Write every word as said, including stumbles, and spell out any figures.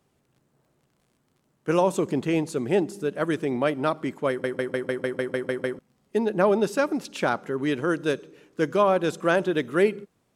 But it also contains some hints that everything might not be quite right, right, right, right, right, right, right, right. In the, now, in the seventh chapter, we had heard that, that God has granted a great